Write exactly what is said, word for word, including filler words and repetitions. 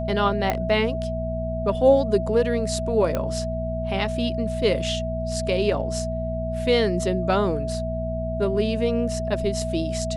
and on that bank, behold the glittering spoils, half-eaten fish, scales, fins and bones, the leavings of his feast.